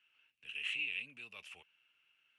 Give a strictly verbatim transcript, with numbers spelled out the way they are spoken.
De regering wil dat voor